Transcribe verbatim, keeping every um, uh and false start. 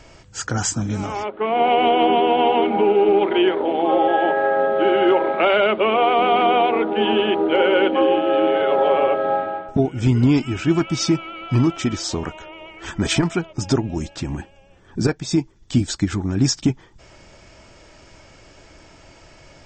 с красным вином. О вине и живописи минут через сорок. Начнем же с другой темы. Записи киевской журналистки